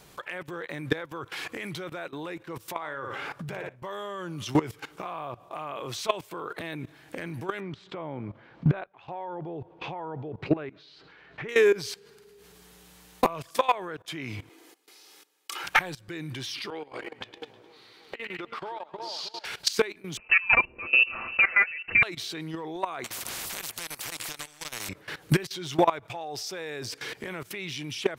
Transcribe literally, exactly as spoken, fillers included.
forever and ever into that lake of fire that burns with uh, uh, sulfur and, and brimstone, that horrible, horrible place. His authority has been destroyed. In the cross, Satan's place in your life has been taken away. This is why Paul says in Ephesians chapter